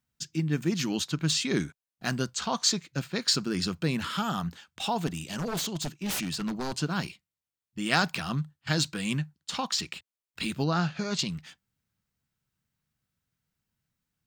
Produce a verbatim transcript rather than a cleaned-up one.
individuals to pursue, and the toxic effects of these have been harm, poverty, and all sorts of issues in the world today. The outcome has been toxic. People are hurting.